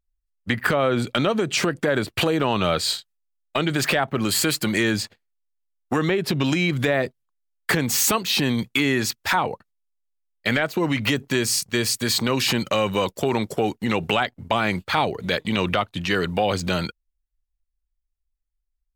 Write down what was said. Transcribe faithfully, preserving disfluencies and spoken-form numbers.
Because another trick that is played on us under this capitalist system is we're made to believe that consumption is power. And that's where we get this this this notion of uh, quote unquote, you know, black buying power that, you know, Doctor Jared Ball has done